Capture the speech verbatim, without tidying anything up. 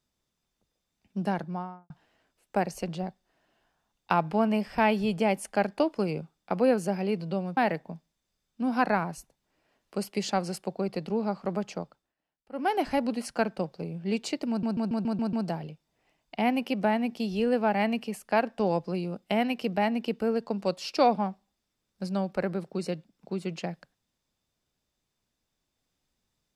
Дарма, вперся Джек. Або нехай їдять з картоплею, або я взагалі додому в Америку. Ну, гаразд, поспішав заспокоїти друга Хробачок. Про мене хай будуть з картоплею, лічитиму далі. Еники-беники їли вареники з картоплею, еники-беники пили компот. З чого? Знову перебив Кузя, Кузю Джек.